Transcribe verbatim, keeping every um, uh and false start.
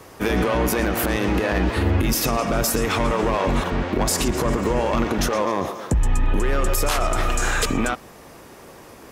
Their goals ain't a fame game. Each top best they hold a role. Wants to keep corporate goal under control. Real talk. Nah.